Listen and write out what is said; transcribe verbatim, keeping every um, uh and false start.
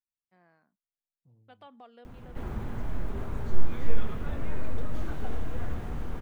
แล้วตอนบอลเริ่มนี่เริ่ม